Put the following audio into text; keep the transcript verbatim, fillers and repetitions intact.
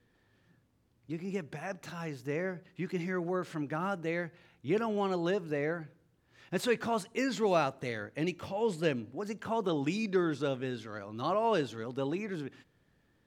You can get baptized there. You can hear a word from God there. You don't want to live there. And so he calls Israel out there, and he calls them, what's he called? The leaders of Israel. Not all Israel, the leaders of